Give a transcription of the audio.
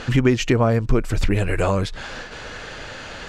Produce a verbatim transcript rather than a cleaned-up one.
Cube H D M I input for three hundred dollars.